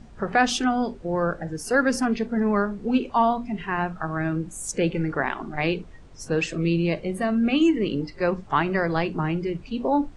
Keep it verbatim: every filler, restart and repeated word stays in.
professional or as a service entrepreneur, we all can have our own stake in the ground, right? Social media is amazing to go find our like-minded people